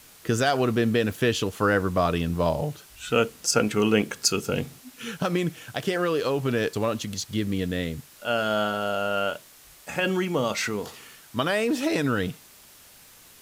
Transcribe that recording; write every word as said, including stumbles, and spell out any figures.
because that would have been beneficial for everybody involved. Should I send you a link to the thing? I mean, I can't really open it, so why don't you just give me a name? Uh, Henry Marshall. My name's Henry.